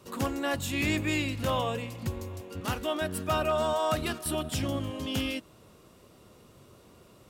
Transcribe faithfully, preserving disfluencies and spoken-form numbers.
کن نجیبی داری مردمت برای تو جون می